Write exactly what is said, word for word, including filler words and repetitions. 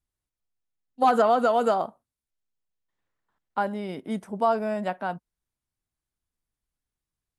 맞아, 맞아, 맞아. 아니, 이 도박은 약간,